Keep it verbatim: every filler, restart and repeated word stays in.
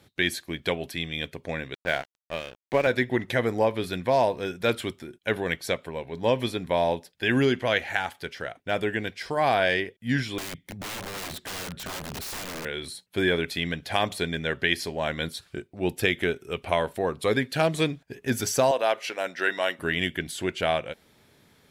basically double teaming at the point of attack. Uh, but I think when Kevin Love is involved, uh, that's with the, everyone except for Love. When Love is involved, they really probably have to trap. Now they're going to try, usually, guards whoever the center is for the other team, and Thompson in their base alignments will take a, a power forward. So I think Thompson is a solid option on Draymond Green, who can switch out